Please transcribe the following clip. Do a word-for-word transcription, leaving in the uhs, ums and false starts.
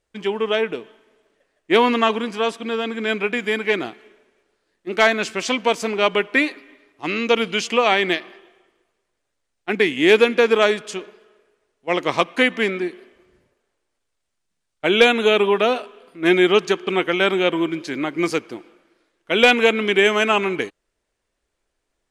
ఎవడు రాయుడు, ఏముంది నా గురించి రాసుకునేదానికి, నేను రెడీ దేనికైనా. ఇంకా ఆయన స్పెషల్ పర్సన్ కాబట్టి అందరి దృష్టిలో ఆయనే. అంటే ఏదంటే అది రాయొచ్చు, వాళ్ళకి హక్కు అయిపోయింది. కళ్యాణ్ గారు కూడా, నేను ఈరోజు చెప్తున్నా కళ్యాణ్ గారి గురించి నగ్న సత్యం, కళ్యాణ్ గారిని మీరు ఏమైనా అనండి,